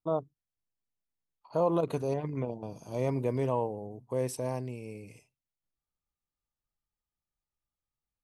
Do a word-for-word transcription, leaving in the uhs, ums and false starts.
اه. آه والله كانت ايام ايام جميله وكويسه يعني.